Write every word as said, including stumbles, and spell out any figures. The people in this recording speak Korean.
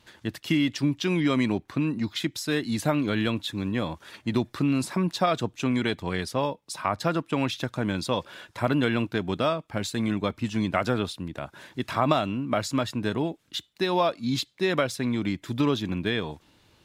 특히 중증 위험이 높은 육십 세 이상 연령층은요, 이 높은 삼 차 접종률에 더해서 사 차 접종을 시작하면서 다른 연령대보다 발생률과 비중이 낮아졌습니다. 다만 말씀하신 대로 십 대와 이십 대의 발생률이 두드러지는데요.